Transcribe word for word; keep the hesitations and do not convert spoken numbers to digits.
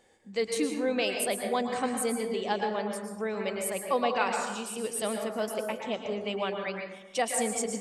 the two roommates, like, one comes into the other one's room, and it's like, "Oh my gosh, did you see what so-and-so posted? I can't believe they wanna bring Justin to the